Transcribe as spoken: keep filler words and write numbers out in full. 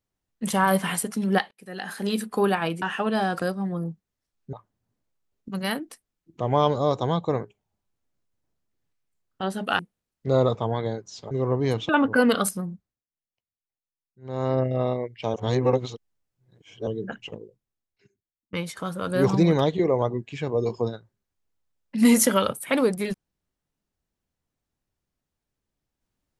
مش عارفة، حسيت انه لا كده، لا خليني في الكولا عادي، هحاول اجربها مرة. لا. بجد. طعمها اه طعمها كراميل. خلاص هبقى. لا لا طعمها جامد الصراحة، جربيها بعمل بصراحة. كراميل اصلا. ما مش عارف هيبقى راجل. مش عاجبك لا. ان شاء الله. ماشي خلاص هبقى اجربها بياخديني مرة. معاكي، ولو ما عجبكيش هبقى باخدها أنا. ماشي خلاص، حلوة دي.